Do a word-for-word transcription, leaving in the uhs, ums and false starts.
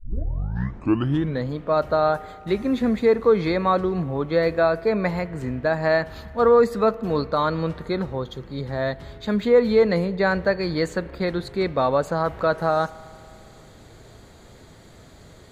निकल ही नहीं पाता। लेकिन शमशेर को ये मालूम हो जाएगा कि महक ज़िंदा है और वो इस वक्त मुल्तान मुंतकिल हो चुकी है। शमशेर ये नहीं जानता कि यह सब खेल उसके बाबा साहब का था।